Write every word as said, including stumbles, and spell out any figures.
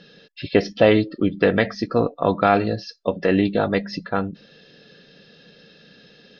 He has played with the Mexico Augalhas of the Liga Mexicana.